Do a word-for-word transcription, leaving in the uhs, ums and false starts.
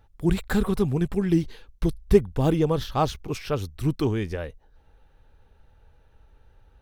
পরীক্ষার কথা মনে পড়লেই প্রত্যেকবারই আমার শ্বাস প্রশ্বাস দ্রুত হয়ে যায়।